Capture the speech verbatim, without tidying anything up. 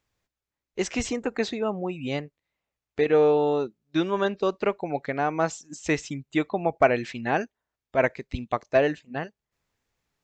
Es que siento que eso iba muy bien, pero de un momento a otro como que nada más se sintió como para el final, para que te impactara el final.